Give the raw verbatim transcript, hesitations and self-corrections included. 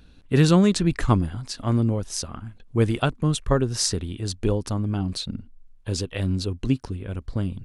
It is only to be come at on the north side, where the utmost part of the city is built on the mountain, as it ends obliquely at a plain.